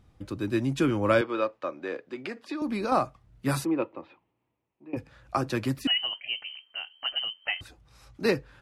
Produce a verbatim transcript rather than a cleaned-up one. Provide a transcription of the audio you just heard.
で、で、日曜日もライブだったんで、で、月曜日が休みだったんですよ。で、あ、じゃあ月曜日で、